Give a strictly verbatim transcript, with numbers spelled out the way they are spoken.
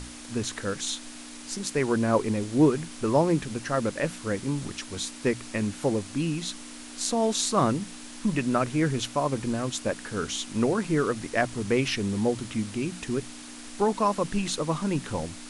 this curse, since they were now in a wood belonging to the tribe of Ephraim, which was thick and full of bees. Saul's son, who did not hear his father denounce that curse, nor hear of the approbation the multitude gave to it, broke off a piece of a honeycomb